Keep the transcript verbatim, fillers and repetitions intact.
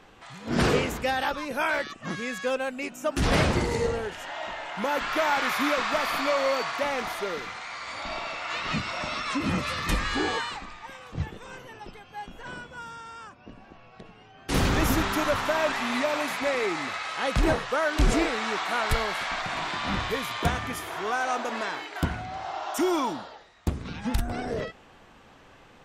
He's gotta be hurt. He's gonna need some painkillers. My God, is he a wrestler or a dancer? Listen to the fans yell his name. I can barely hear you, Carlos. His back is flat on the mat. Two.